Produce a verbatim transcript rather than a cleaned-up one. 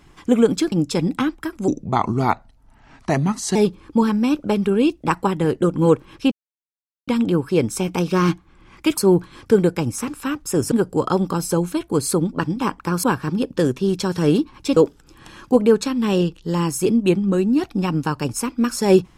lực lượng chức năng trấn áp các vụ bạo loạn. Tại Marseille, Mohamed Bendouriz đã qua đời đột ngột khi đang điều khiển xe tay ga. Kết xù thường được cảnh sát Pháp sử dụng, ngực của ông có dấu vết của súng bắn đạn cao su. Khám nghiệm tử thi cho thấy chết đụng. Cuộc điều tra này là diễn biến mới nhất nhằm vào cảnh sát Marseille.